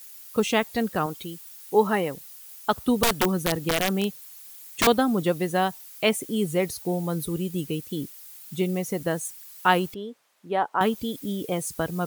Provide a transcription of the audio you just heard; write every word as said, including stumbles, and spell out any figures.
कोशैक्टन county, Ohio. अक्टूबर दो हज़ार ग्यारह में चौदह मुजव्वज़ा एस ई जेड्स को मंजूरी दी गई थी, जिनमें से दस आई टी या आई टी ई एस पर